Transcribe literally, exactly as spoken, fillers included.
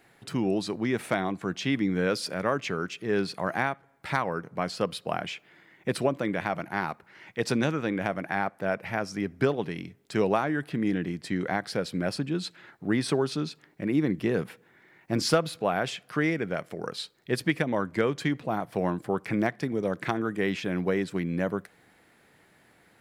tools that we have found for achieving this at our church is our app powered by Subsplash. It's one thing to have an app. It's another thing to have an app that has the ability to allow your community to access messages, resources, and even give. And Subsplash created that for us. It's become our go-to platform for connecting with our congregation in ways we never could.